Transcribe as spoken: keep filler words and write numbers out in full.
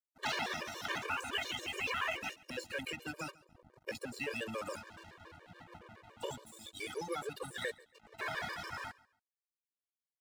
Was richten Sie sich ein? Er ist kein Kidnapper. Er ist ein Serienmörder. Und Jehova wird uns retten.